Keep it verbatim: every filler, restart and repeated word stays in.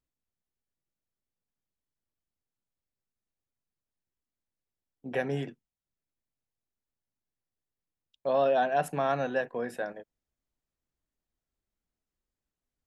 جميل. اه يعني اسمع عنها اللي هي كويسه يعني.